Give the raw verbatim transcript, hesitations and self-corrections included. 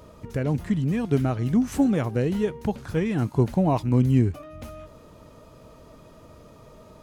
Les talents culinaires de Marie-Lou font merveille pour créer un cocon harmonieux.